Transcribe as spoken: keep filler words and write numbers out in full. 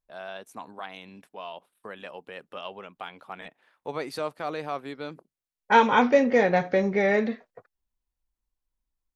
Uh, it's not rained, well, for a little bit, but I wouldn't bank on it. What about yourself, Callie? How have you been? Um, I've been good. I've been good.